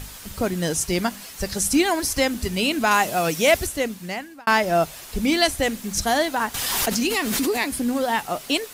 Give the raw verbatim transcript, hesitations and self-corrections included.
koordinerede stemmer. Så Christina, hun stemte den ene vej, og Jeppe stemte den anden vej, og Camilla stemte den tredje vej. Og de, de kunne ikke engang finde ud af at